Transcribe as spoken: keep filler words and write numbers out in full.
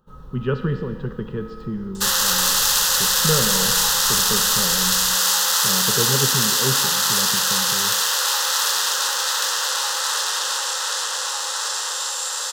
We just recently took the kids to uh, the snow for the first time, uh, but they've never seen the ocean, so that'd be fun too.